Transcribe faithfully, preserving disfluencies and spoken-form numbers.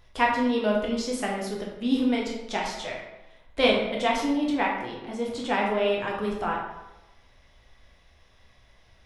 Captain Nemo finished his sentence with a vehement gesture. Then, addressing me directly, as if to drive away an ugly thought,